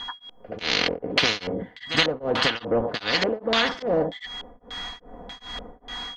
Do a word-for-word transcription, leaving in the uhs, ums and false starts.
delle volte lo bloccava e delle volte